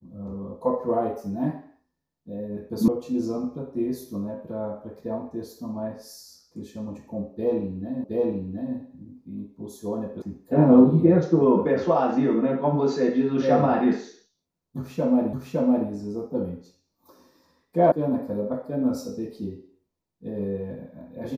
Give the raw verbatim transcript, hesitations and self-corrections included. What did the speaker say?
uh, copyright, né? É, pessoal utilizando para texto, né? Para criar um texto mais, que eles chamam de compelling, né? Compelling, né? Que impulsiona para clicar. É, um texto persuasivo, né? Como você diz, o chamariz. É, o chamariz, o chamariz, exatamente. Cara, bacana, cara, bacana saber que é, a gente